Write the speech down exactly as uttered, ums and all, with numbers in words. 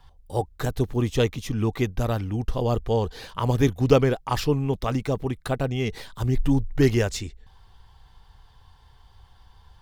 অজ্ঞাতপরিচয় কিছু লোকের দ্বারা লুঠ হওয়ার পর আমাদের গুদামের আসন্ন তালিকা পরীক্ষাটা নিয়ে আমি একটু উদ্বেগে আছি।